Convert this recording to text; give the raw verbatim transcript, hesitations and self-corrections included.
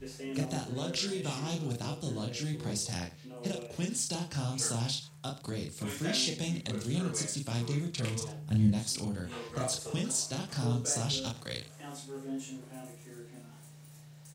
Get that luxury vibe without the luxury price tag. Hit up quince.com slash upgrade for free shipping and three hundred sixty-five day returns on your next order. That's quince.com slash upgrade. Ounce of prevention, pound of cure.